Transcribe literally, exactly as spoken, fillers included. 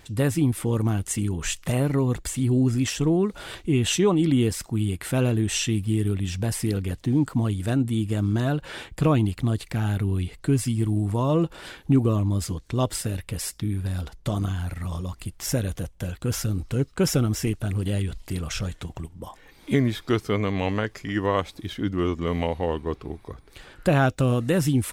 dezinformációs terrorpszichózisról, és Jon Iliescujék felelősségéről is beszélgetünk mai vendégemmel, Krajnik Nagy Károly közíróval, nyugalmazott lapszerkesztővel, tanárral, akit szeretettel köszöntök. Köszönöm szépen, hogy eljöttél a Sajtóklubba. Én is köszönöm a meghívást, és üdvözlöm a hallgatókat. Tehát a dezinformáció